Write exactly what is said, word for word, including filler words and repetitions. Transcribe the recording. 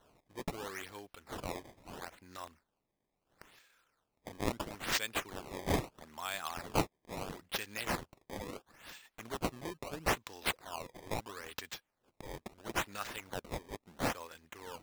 literary hope and thought have none. One conventional hope, in my eyes, or generic, in which no principles are elaborated, in which nothing shall endure.